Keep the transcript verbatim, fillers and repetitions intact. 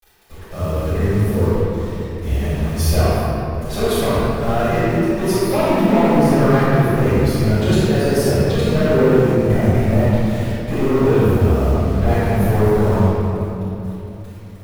uh, the day before, and myself. So it's fun. Uh, it, it, it's fun to do all these interactive things. You know, just as I said, just another way that we can kind of connect, get a little bit of uh, back and forth going.